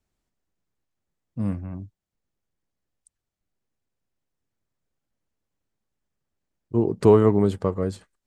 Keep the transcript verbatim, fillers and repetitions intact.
Uhum. Tu, tu ouve algumas de pagode?